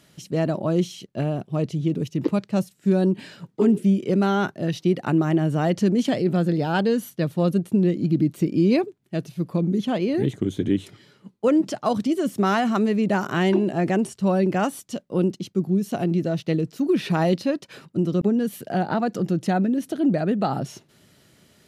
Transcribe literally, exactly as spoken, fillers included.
Ich werde euch äh, heute hier durch den Podcast führen und wie immer äh, steht an meiner Seite Michael Vassiliadis, der Vorsitzende I G B C E. Herzlich willkommen, Michael. Ich grüße dich. Und auch dieses Mal haben wir wieder einen äh, ganz tollen Gast und ich begrüße an dieser Stelle zugeschaltet unsere Bundesarbeits- und Sozialministerin Bärbel Baas.